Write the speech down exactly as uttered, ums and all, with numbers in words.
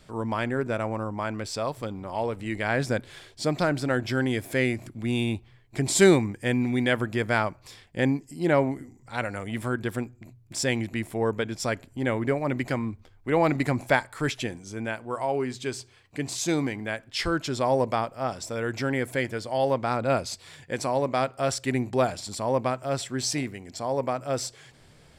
A reminder that I want to remind myself and all of you guys that sometimes in our journey of faith, we consume and we never give out. And, you know, I don't know, you've heard different sayings before, but it's like, you know, we don't want to become, we don't want to become fat Christians, and that we're always just consuming, that church is all about us, that our journey of faith is all about us. It's all about us getting blessed. It's all about us receiving. It's all about us